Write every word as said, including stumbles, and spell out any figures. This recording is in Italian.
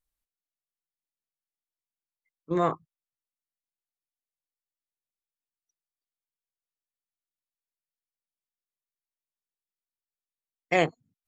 Ma eh,